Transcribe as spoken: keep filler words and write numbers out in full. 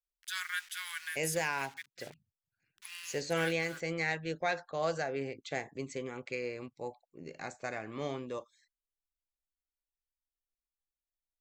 già ragione, insomma. Esatto. Se sono Comunque, lì a insegnarvi qualcosa, vi, cioè, vi insegno anche un po' a stare al mondo.